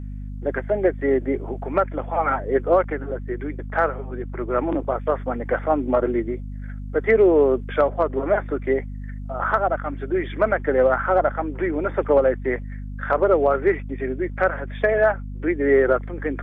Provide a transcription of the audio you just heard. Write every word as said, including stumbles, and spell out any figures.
لکه څنګه چې د حکومت لخوا ادعا کېدله چې دوی د طرح او د پروګرامونو په اساس باندې کسان ګمارلي دي په تیرو شاوخوا دوه میاشتو کې هغه رقم چې دوی ژمنه کړې وه هغه رقم دوی ونه سو کولی چې خبره واضح کړي چې دوی طرح څه شی ده دوی د راتلونکي